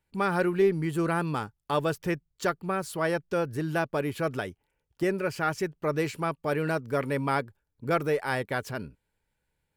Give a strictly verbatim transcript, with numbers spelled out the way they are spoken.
चकमाहरूले मिजोराममा अवस्थित चकमा स्वायत्त जिल्ला परिषदलाई केन्द्रशासित प्रदेशमा परिणत गर्ने माग गर्दै आएका छन्।